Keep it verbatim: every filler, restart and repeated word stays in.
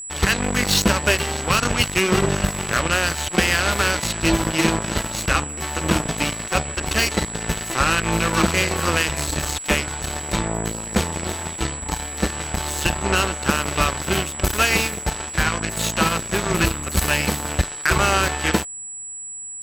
Can we stop it? What do we do? Don't ask me, I'm asking you. Stop the movie, cut the tape, find a rocket, let's escape. Sitting on a time bomb, who's to blame? How did it start? Who lit the flame? Am I guilty?